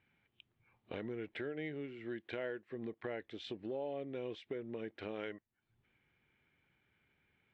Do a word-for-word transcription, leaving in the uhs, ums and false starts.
I'm an attorney who's retired from the practice of law and now spend my time